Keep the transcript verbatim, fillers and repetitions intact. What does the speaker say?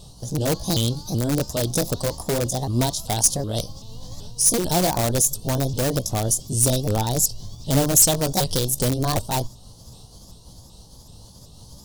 with no pain and learn to play difficult chords at a much faster rate. Soon other artists wanted their guitars Zagerized, and over several decades Denny modified